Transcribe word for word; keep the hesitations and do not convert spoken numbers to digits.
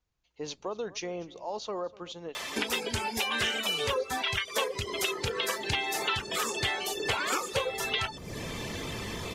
His brother James also represented